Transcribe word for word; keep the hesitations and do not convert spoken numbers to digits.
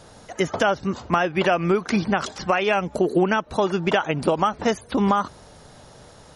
Ist das mal wieder möglich, nach zwei Jahren Corona-Pause wieder ein Sommerfest zu machen?